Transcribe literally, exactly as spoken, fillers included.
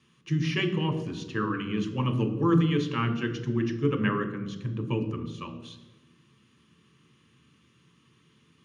To shake off this tyranny is one of the worthiest objects to which good Americans can devote themselves.